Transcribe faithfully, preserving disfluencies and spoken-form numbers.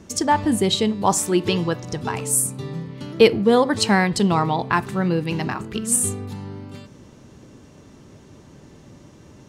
to that position while sleeping with the device. It will return to normal after removing the mouthpiece.